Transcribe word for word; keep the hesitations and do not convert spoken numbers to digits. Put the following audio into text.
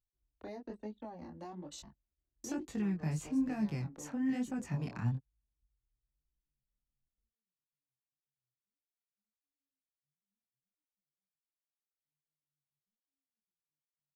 콘서트를 갈 생각에 설레서 잠이 안